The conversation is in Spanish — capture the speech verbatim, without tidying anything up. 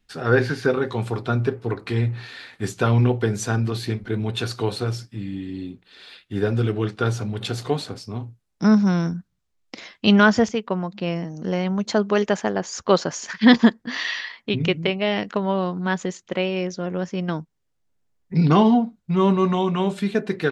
A veces es reconfortante porque está uno pensando siempre muchas cosas y, y dándole vueltas a muchas cosas, ¿no? Ujú. Y no hace así como que le dé muchas vueltas a las cosas y que Mm, tenga como más estrés o algo así, no. No, no, no, no, no. Fíjate que